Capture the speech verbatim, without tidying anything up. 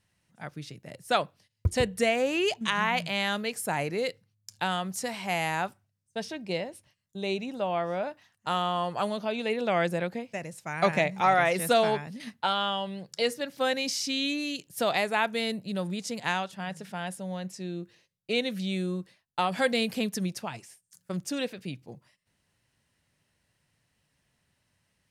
I appreciate that. So today mm-hmm. I am excited um, to have special guest, Lady Laura. Um, I'm going to call you Lady Laura. Is that okay? That is fine. Okay. All that right. So, um, it's been funny. She, so as I've been, you know, reaching out, trying to find someone to interview, um, her name came to me twice from two different people.